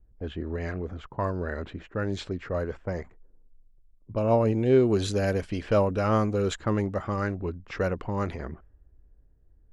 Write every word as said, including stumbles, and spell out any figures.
As he ran with his comrades, he strenuously tried to think. But all he knew was that if he fell down, those coming behind would tread upon him.